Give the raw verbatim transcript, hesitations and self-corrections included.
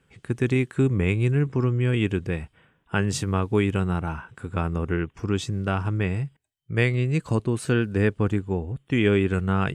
그들이 그 맹인을 부르며 이르되 안심하고 일어나라 그가 너를 부르신다 하매 맹인이 겉옷을 내버리고 뛰어 일어나